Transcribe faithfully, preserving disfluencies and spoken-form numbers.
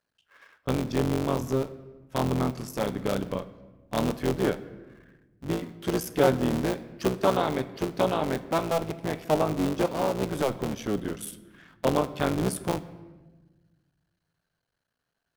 Hani Cem Yılmaz da Fundamentals'taydı galiba, anlatıyordu ya. Bir turist geldiğinde Çultan Ahmet, Çultan Ahmet, ben var gitmek falan deyince aa ne güzel konuşuyor diyoruz. Ama kendimiz kon